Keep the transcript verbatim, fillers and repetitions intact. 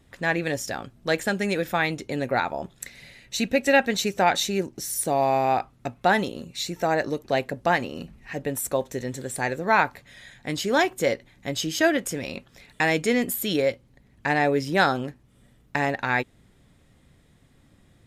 not even a stone, like something that you would find in the gravel. She picked it up and she thought she saw a bunny. She thought it looked like a bunny had been sculpted into the side of the rock. And she liked it. And she showed it to me. And I didn't see it. And I was young. And I